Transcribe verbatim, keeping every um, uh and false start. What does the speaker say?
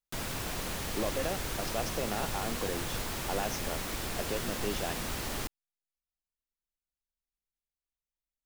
L'òpera es va estrenar a Anchorage, Alaska, aquest mateix any.